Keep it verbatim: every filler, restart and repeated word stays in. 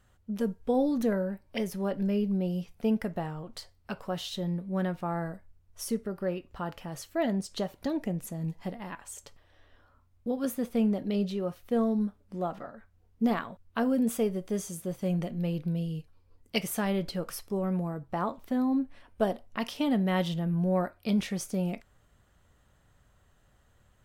The boulder is what made me think about a question one of our super great podcast friends, Jeff Duncanson, had asked. What was the thing that made you a film lover? Now, I wouldn't say that this is the thing that made me excited to explore more about film, but I can't imagine a more interesting